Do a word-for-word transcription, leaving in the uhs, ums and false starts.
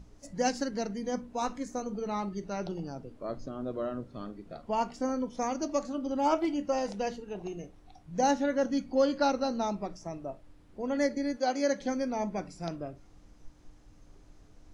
दहशतगर्दी ने पाकिस्तान को बदनाम किया है दुनिया पे। पाकिस्तान का बड़ा नुकसान किया, पाकिस्तान नुकसान तो पाकिस्तान बदनाम भी किया है इस दहशतगर्दी ने। दहशतगर्दी कोई करदा नाम पाकिस्तान का, उन्होंने इतनी दाड़ियां रखिया उन्हें नाम पाकिस्तान का।